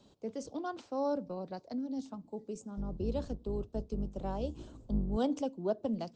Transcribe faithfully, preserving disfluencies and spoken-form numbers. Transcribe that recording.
Dit is onaanvaarbaar dat inwoners van Koppies na naburige dorpe toe moet ry om moontlik hopelik